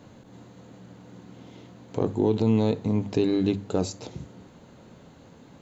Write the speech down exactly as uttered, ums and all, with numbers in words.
погода на интелликаст